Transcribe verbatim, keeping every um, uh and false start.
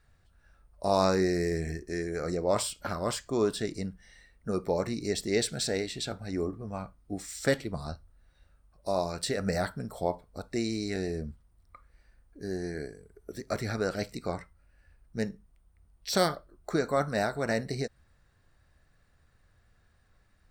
Og, øh, øh, og jeg var også, har også gået til en noget body S D S-massage, som har hjulpet mig ufattelig meget og til at mærke min krop, og det, øh, øh, og det, og det har været rigtig godt. Men så kunne jeg godt mærke, hvordan det her